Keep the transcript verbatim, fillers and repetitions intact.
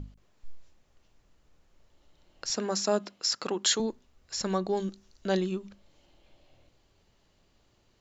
самосад скручу самогон налью